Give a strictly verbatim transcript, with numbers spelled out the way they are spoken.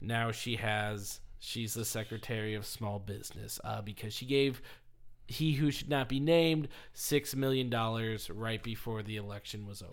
now she has, she's the Secretary of Small Business uh, because she gave he who should not be named six million dollars right before the election was over.